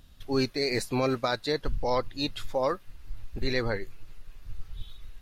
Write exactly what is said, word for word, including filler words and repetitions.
With a small budget bought it for delivery.